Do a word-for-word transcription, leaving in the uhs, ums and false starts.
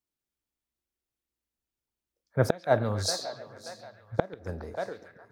And if that God knows better than David,